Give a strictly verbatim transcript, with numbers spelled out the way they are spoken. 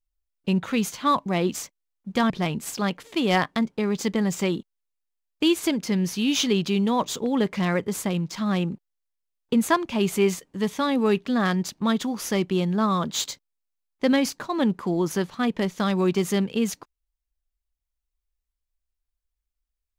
increased heart rate, complaints like fear and irritability. These symptoms usually do not all occur at the same time. In some cases, the thyroid gland might also be enlarged. The most common cause of hypothyroidism is